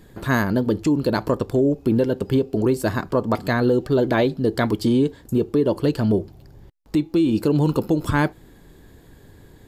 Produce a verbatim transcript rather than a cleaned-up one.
thả nâng bẩn chun cái đạp protopol pin đất là tập hiệp bùng ri xã hạ prot bát ca lơ phơi đáy nơi Campuchia niệm pe đọc lấy hàng mục. Tipi cầm hôn cầm pung phai